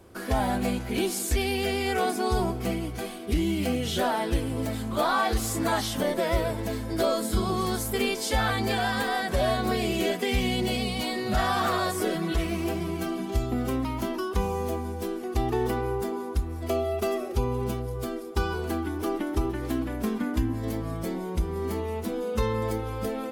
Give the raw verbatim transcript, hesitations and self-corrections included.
Коханий, крізь ці розлуки і жалі, вальс наш веде до зустрічання, де ми єдині на землі.